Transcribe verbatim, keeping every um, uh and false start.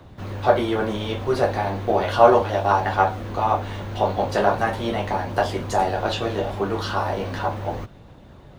พอดีวันนี้ผู้จัดการป่วยเข้าโรงพยาบาลนะครับก็ผมผมจะรับหน้าที่ในการตัดสินใจแล้วก็ช่วยเหลือคุณลูกค้าเองครับผม